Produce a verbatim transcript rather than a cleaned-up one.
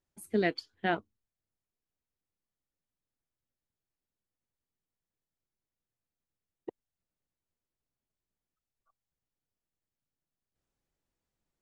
Skelett, ja.